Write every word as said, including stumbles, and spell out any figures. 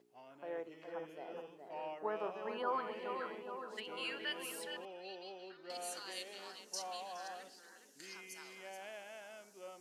clarity comes in, where the real you, the you that's screaming inside wanting to be heard, comes out.